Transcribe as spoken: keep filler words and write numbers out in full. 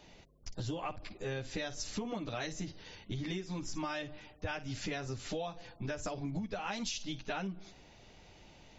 So ab äh, Vers fünfunddreißig, ich lese uns mal da die Verse vor und das ist auch ein guter Einstieg dann.